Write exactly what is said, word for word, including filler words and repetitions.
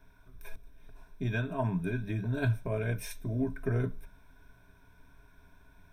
I den andre dynet var det et stort kløp.